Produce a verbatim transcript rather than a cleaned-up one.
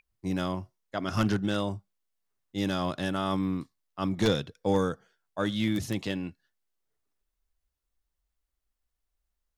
you know, got my hundred mil, you know, and I'm, I'm good? Or are you thinking,